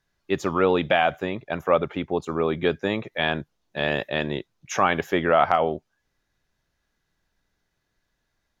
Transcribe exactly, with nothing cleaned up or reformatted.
it's a really bad thing, and for other people it's a really good thing, and and, and it, trying to figure out how